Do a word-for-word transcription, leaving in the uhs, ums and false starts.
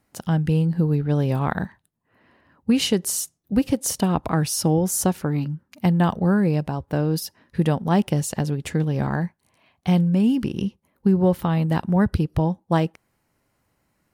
on being who we really are. We should, we could stop our soul's suffering and not worry about those who don't like us as we truly are. And maybe we will find that more people like